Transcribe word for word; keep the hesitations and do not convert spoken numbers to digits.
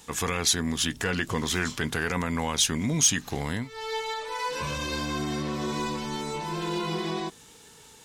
frase musical y conocer el pentagrama no hace un músico, ¿eh?